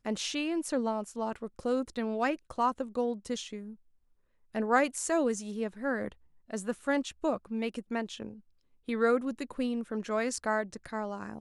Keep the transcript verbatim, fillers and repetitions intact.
and she and Sir Launcelot were clothed in white cloth of gold tissue. And right so as ye have heard, as the French book maketh mention, he rode with the queen from Joyous Gard to Carlisle.